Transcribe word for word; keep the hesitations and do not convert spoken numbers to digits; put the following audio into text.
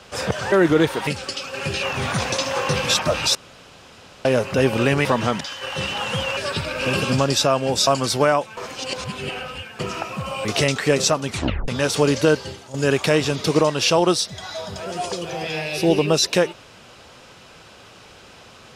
Very good effort. David Lemmy from him. The money Samoa Sam as well. He can create something, and that's what he did on that occasion. Took it on his shoulders. Saw the missed kick.